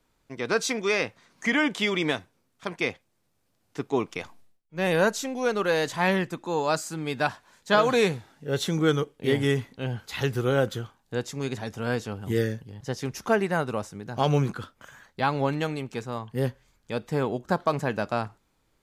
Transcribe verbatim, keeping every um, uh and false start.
여자친구의 귀를 기울이면 함께 듣고 올게요. 네, 여자친구의 노래 잘 듣고 왔습니다. 자, 우리 여자친구의 노, 예, 얘기 예. 잘 들어야죠. 여자친구 얘기 잘 들어야죠, 형. 예. 예. 자, 지금 축하할 일이 하나 들어왔습니다. 아, 뭡니까? 양원영님께서 예. 여태 옥탑방 살다가